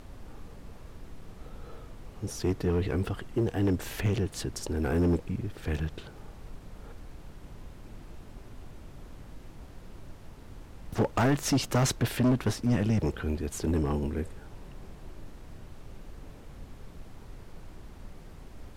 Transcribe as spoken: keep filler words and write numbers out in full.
Und seht ihr euch einfach in einem Feld sitzen, in einem Feld. Wo all sich das befindet, was ihr erleben könnt jetzt in dem Augenblick.